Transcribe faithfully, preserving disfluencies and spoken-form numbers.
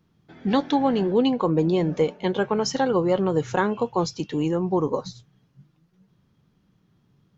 No tuvo ningún inconveniente en reconocer al gobierno de Franco constituido en Burgos.